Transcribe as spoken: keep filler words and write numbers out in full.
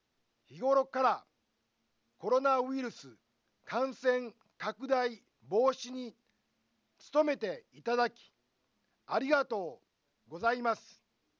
日頃からコロナウイルス感染拡大防止に努めていただき、ありがとうございます。